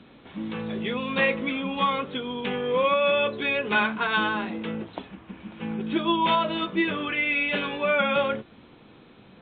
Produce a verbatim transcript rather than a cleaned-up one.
You make me want to open my eyes to all the beauty